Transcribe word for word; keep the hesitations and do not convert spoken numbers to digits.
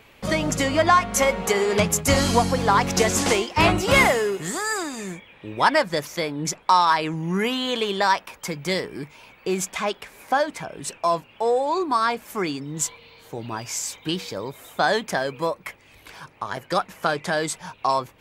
Things do you like to do? Let's do what we like, just me and you. One of the things I really like to do is take photos of all my friends for my special photo book. I've got photos of